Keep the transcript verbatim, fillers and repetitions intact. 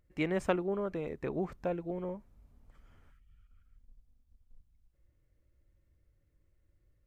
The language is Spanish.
¿Tienes alguno? ¿Te, te gusta alguno?